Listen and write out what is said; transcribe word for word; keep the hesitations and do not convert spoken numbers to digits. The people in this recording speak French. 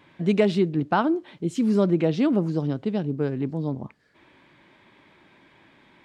dégager de l'épargne. Et si vous en dégagez, on va vous orienter vers les, les bons endroits.